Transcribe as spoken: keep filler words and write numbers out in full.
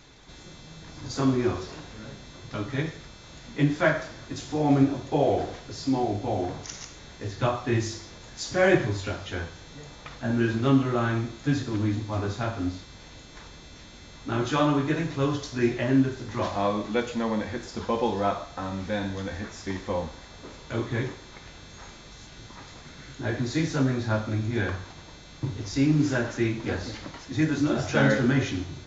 Something else. Okay? In fact, it's forming a ball, a small ball. It's got this spherical structure, and there's an underlying physical reason why this happens. Now, John, are we getting close to the end of the drop? I'll let you know when it hits the bubble wrap and then when it hits the foam. Okay. Now you can see something's happening here. It seems that the, yes, you see there's no transformation.